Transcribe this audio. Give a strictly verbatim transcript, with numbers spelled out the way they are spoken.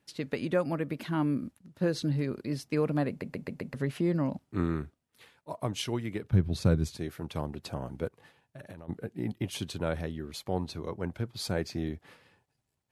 But you don't want to become the person who is the automatic dick, dick, dick, dick every funeral. Mm. I'm sure you get people say this to you from time to time, but and I'm interested to know how you respond to it. When people say to you,